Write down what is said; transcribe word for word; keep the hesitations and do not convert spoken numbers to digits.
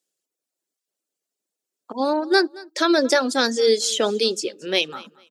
哦，那他们这样算是兄弟姐妹吗？